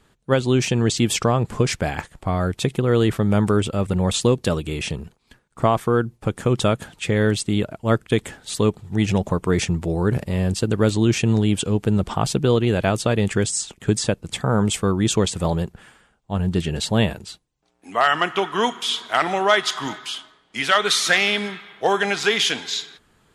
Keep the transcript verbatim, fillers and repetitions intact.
The resolution received strong pushback, particularly from members of the North Slope delegation. Crawford Pakotuk chairs the Arctic Slope Regional Corporation Board and said the resolution leaves open the possibility that outside interests could set the terms for resource development on indigenous lands. Environmental groups, animal rights groups, these are the same organizations.